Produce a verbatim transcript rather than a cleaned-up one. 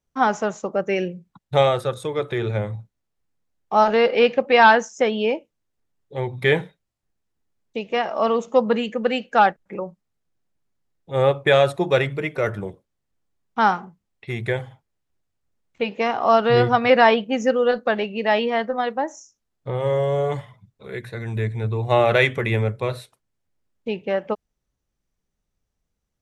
हाँ, सरसों का तेल। हाँ, सरसों का तेल है। और एक प्याज चाहिए। ओके। ठीक है, और उसको बारीक बारीक काट लो। अ, प्याज को बारीक बारीक काट लूं? हाँ। ठीक है। ठीक है, और हम्म। हमें राई की जरूरत पड़ेगी। राई है तुम्हारे पास? अ, एक सेकंड देखने दो। हाँ, राई पड़ी है मेरे पास। ठीक है, तो